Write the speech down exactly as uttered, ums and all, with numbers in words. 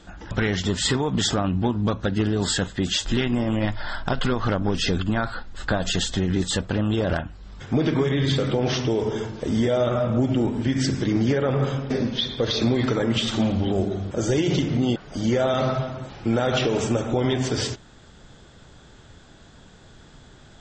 Прежде всего, Беслан Будба поделился впечатлениями о трех рабочих днях в качестве вице-премьера. Мы договорились о том, что я буду вице-премьером по всему экономическому блоку. За эти дни я начал знакомиться с